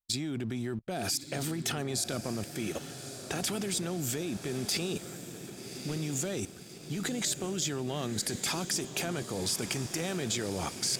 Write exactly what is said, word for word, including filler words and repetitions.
you to be your best every time you step on the field. That's why there's no vape in Team. When you vape, you can expose your lungs to toxic chemicals that can damage your lungs.